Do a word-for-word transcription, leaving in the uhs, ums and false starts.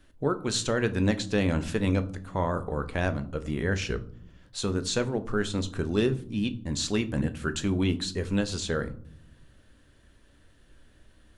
Work was started the next day on fitting up the car or cabin of the airship so that several persons could live, eat, and sleep in it for two weeks if necessary.